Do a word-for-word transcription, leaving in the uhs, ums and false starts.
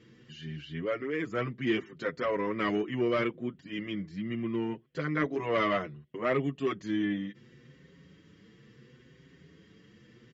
zvivanhu veZANU-P F tataurawo navo ivo vari kuti imi ndimi munotanga kurova vanhu. Vari kutoti